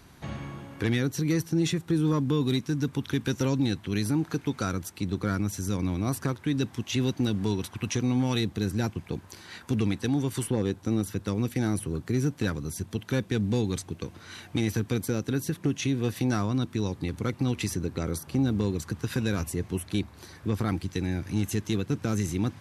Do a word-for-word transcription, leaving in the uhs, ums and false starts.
Премиерът Сергей Станишев призова българите да подкрепят родния туризъм, като карат ски до края на сезона у нас, както и да почиват на българското Черноморие през лятото. По думите му, в условията на световна финансова криза трябва да се подкрепя българското. Министър-председателят се включи в финала на пилотния проект "Научи се да караш ски" на Българската федерация по ски. В рамките на инициативата тази зима